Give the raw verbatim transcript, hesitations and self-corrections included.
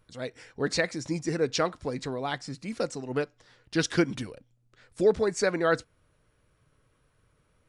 right? Where Texas needs to hit a chunk play to relax his defense a little bit, just couldn't do it. four point seven yards